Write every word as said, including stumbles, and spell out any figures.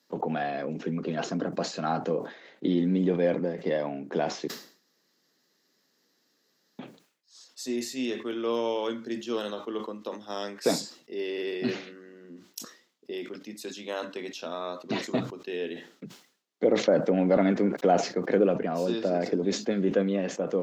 o come un film che mi ha sempre appassionato, Il Miglio Verde, che è un classico. Sì, sì, è quello in prigione, no? Quello con Tom Hanks sì. e, e quel tizio gigante che ha tipo i superpoteri. Perfetto, un, veramente un classico, credo la prima volta sì, sì, che sì. l'ho visto in vita mia è stato